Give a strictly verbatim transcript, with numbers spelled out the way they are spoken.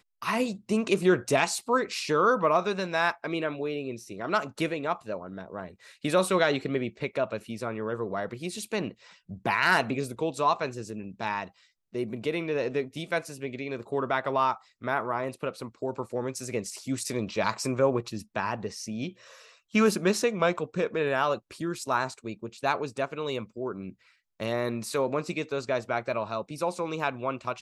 I think if you're desperate, sure. But other than that, I mean, I'm waiting and seeing. I'm not giving up, though, on Matt Ryan. He's also a guy you can maybe pick up if he's on your waiver wire. But he's just been bad because the Colts offense hasn't been bad. They've been getting to the, the defense has been getting to the quarterback a lot. Matt Ryan's put up some poor performances against Houston and Jacksonville, which is bad to see. He was missing Michael Pittman and Alec Pierce last week, which that was definitely important. And so once he gets those guys back, that'll help. He's also only had one touchdown